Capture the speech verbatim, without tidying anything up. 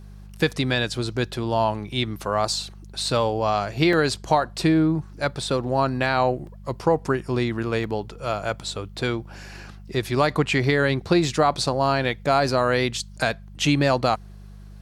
fifty minutes was a bit too long even for us. So uh, here is part two, episode one, now appropriately relabeled uh, episode two. If you like what you're hearing, please drop us a line at guysrh at gmail dot com.